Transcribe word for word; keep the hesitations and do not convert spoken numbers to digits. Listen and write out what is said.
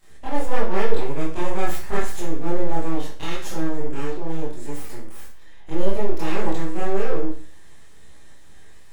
It is noteworthy that they thus questioned one another's actual and bodily existence, and even doubted of their own.